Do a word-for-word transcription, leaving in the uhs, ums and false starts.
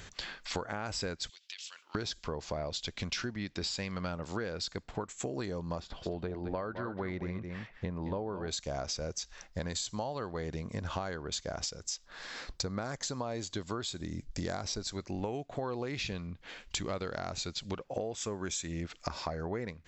For assets with different risk profiles to contribute the same amount of risk, a portfolio must hold a larger weighting in lower risk assets and a smaller weighting in higher risk assets. To maximize diversity, the assets with low correlation to other assets would also receive a higher weighting.